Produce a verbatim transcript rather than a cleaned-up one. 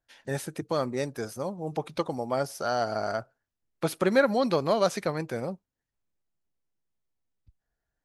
en este tipo de ambientes, ¿no? Un poquito como más, ah, pues primer mundo, ¿no? Básicamente, ¿no?